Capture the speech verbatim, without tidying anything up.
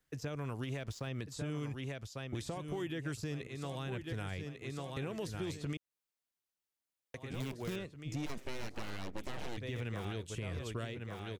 It's out on a rehab assignment it's soon. On a rehab assignment we saw soon. Corey Dickerson in the lineup tonight. In the it almost feels to me like you can't D F A that guy out without really giving him a real chance, right?